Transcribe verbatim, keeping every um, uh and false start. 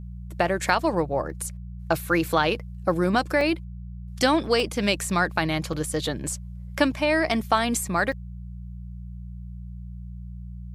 better travel rewards, a free flight, a room upgrade? Don't wait to make smart financial decisions. Compare and find smarter